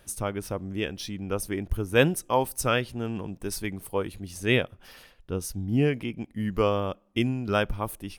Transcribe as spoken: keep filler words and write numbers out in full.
Des Tages haben wir entschieden, dass wir in Präsenz aufzeichnen und deswegen freue ich mich sehr, dass mir gegenüber in Leibhaftigkeit